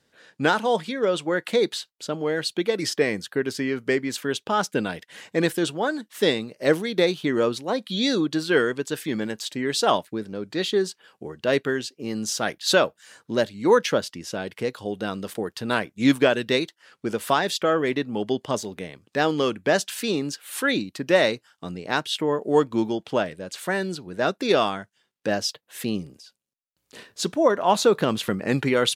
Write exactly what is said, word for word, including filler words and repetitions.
Not all heroes wear capes. Some wear spaghetti stains, courtesy of Baby's First Pasta Night. And if there's one thing everyday heroes like you deserve, it's a few minutes to yourself with no dishes or diapers in sight. So let your trusty sidekick hold down the fort tonight. You've got a date with a five-star rated mobile puzzle game. Download Best Fiends free today on the App Store or Google Play. That's friends without the R, Best Fiends. Support also comes from N P R